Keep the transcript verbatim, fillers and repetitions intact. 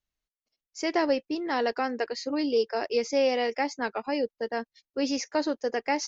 Seda võib pinnale kanda kas rulliga ja seejärel käsnaga hajutada või siis kasutada käsna